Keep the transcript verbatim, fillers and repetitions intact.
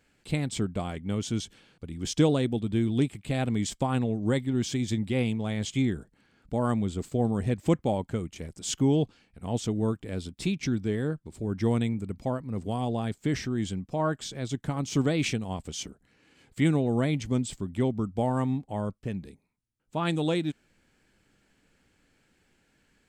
cancer diagnosis, but he was still able to do Leake Academy's final regular season game last year. Barham was a former head football coach at the school and also worked as a teacher there before joining the Department of Wildlife, Fisheries, and Parks as a conservation officer. Funeral arrangements for Gilbert Barham are pending. Find the latest